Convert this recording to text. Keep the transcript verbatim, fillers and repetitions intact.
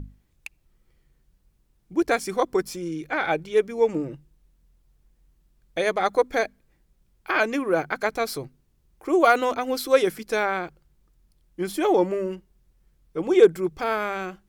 Butasi hɔ poti a adeɛ bi wɔ mu. Ɛyɛ baako pɛ a ne wura akata so. Kuruwa no ahosuo yɛ fitaa. Nsuo wɔ mu. Emu yɛ duru paa.